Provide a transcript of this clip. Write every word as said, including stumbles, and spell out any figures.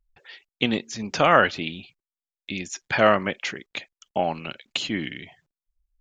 in its entirety is parametric on "Q".